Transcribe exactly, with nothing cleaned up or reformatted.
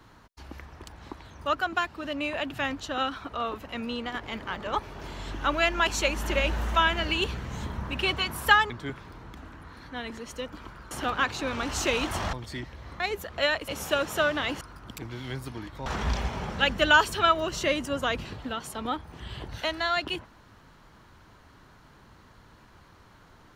Welcome back with a new adventure of Amina and Adel. I'm wearing my shades today, finally, because it's sun. Into non-existent. So I'm actually wearing my shades. It's, uh, it's so so nice. Invincible, you can't. Like the last time I wore shades was like last summer, and now I get